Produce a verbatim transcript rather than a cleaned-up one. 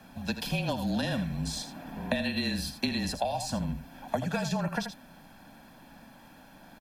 the king of limbs, and it is it is awesome. Are you guys doing a Christmas?